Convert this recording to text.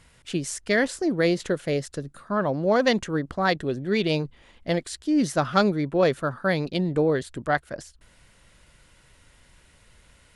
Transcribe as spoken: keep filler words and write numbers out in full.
She scarcely raised her face to the colonel more than to reply to his greeting and excuse the hungry boy for hurrying indoors to breakfast.